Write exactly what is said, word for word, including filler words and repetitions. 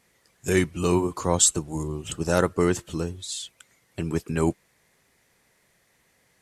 They blow across the world without a birthplace and with no